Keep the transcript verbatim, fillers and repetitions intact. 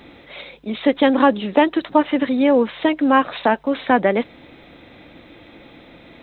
Il se tiendra du vingt-trois février au cinq mars à Caussade, à l'Est.